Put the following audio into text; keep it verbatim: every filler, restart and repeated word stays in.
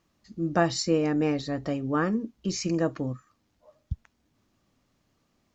Va ser emesa a Taiwan i Singapur.